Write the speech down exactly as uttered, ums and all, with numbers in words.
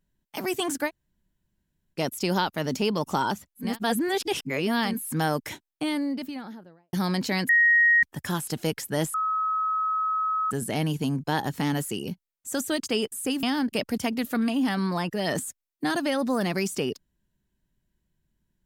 Everything's great. Gets too hot for the tablecloth. Sniff buzz in the sugar you and smoke. And if you don't have the right home insurance, the cost to fix this is anything but a fantasy. So switch states, save, and get protected from mayhem like this. Not available in every state.